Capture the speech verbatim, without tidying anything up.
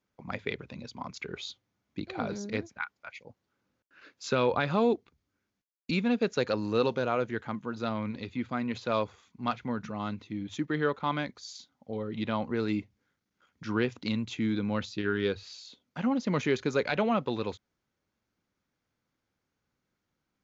my favorite thing is monsters because mm. it's that special. So I hope, even if it's like a little bit out of your comfort zone, if you find yourself much more drawn to superhero comics, or you don't really drift into the more serious, I don't want to say more serious because like I don't want to belittle